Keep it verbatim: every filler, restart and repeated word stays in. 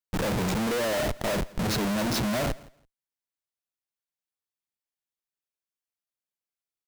acostumbre a, a desayunar y cenar.